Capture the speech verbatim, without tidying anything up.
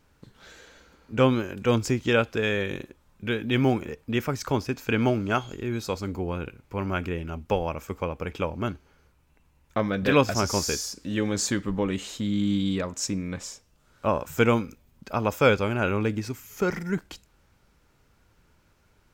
De, de tycker att det, det, det, är många, det är faktiskt konstigt, för det är många i U S A som går på de här grejerna bara för att kolla på reklamen. Ja, men det, det låter fan alltså, konstigt. Jo, men Super Bowl är helt sinnes. Ja, för de, alla företagen här, de lägger så frukt